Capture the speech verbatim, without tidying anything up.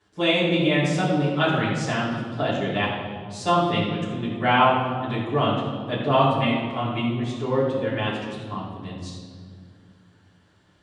Flame began suddenly uttering sounds of pleasure, that something between the growl and a grunt that dogs make upon being restored to their master's confidence.